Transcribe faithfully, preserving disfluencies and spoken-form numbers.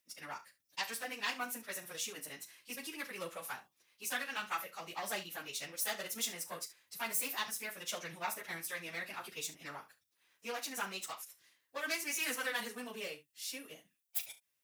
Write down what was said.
in Iraq. After spending nine months in prison for the shoe incident, he's been keeping a pretty low profile. He started a nonprofit called the Al-Zaidi Foundation, which said that its mission is, quote, to find a safe atmosphere for the children who lost their parents during the American occupation in Iraq. The election is on May twelfth. What remains to be seen is whether or not his win will be a shoe-in.